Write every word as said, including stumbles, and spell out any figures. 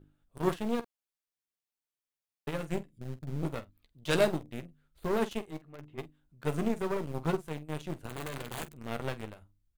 रोशनिया मुलगा जलालुद्दीन सोळाशे एक मध्ये गझनी जवळ मुघल सैन्याशी झालेल्या लढ्यात मारला गेला.